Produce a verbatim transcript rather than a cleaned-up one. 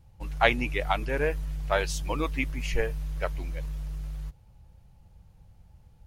und einige andere, teils monotypische Gattungen.